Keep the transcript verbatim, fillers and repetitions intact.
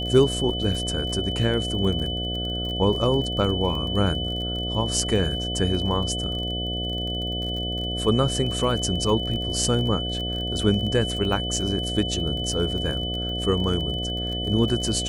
Villefort left her to the care of the women, while old Barrois ran, half scared, to his master. For nothing frightens old people so much as when death relaxes its vigilance over them for a moment in order to